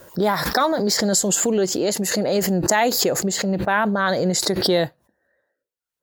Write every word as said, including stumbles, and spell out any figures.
ja, kan het misschien dan soms voelen dat je eerst misschien even een tijdje of misschien een paar maanden in een stukje